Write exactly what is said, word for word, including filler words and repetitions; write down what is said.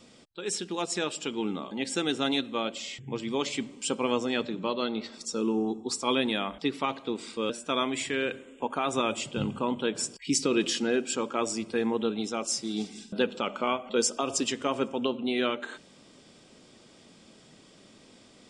To jest sytuacja szczególna. Nie chcemy zaniedbać możliwości przeprowadzenia tych badań w celu ustalenia tych faktów. Staramy się pokazać ten kontekst historyczny przy okazji tej modernizacji deptaka. To jest arcyciekawe, podobnie jak